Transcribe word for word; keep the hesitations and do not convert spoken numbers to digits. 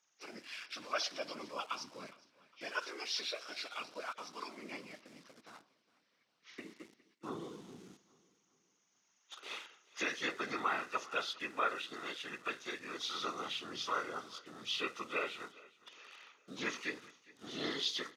чтобы вашим ведомым была Азгора. Я рад вам шишать, что Азгора, Азгора у меня нет никогда. Как я понимаю, кавказские барышни начали подтягиваться за нашими славянскими. Все туда же. Девки, есть их